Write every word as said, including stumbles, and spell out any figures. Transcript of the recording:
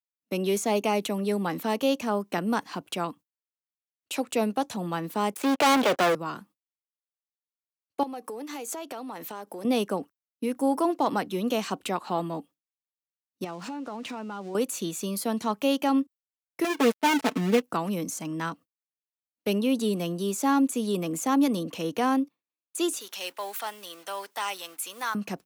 並與世界重要文化機構緊密合作，促進不同文化之間嘅對話。博物館係西九文化管理局與故宮博物院嘅合作項目，由香港賽馬會慈善信託基金捐撥三十五億港元成立，並於二零二三至二零三一年期間支持其部分年度大型展覽及